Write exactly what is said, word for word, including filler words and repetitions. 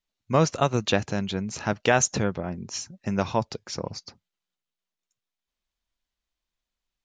Most other jet engines have gas turbines in the hot exhaust.